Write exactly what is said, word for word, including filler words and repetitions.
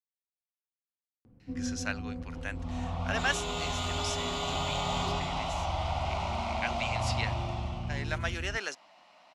Que eso es algo importante. Además, este, no sé, ¿qué opinan ustedes? Eh, audiencia. Eh, la mayoría de las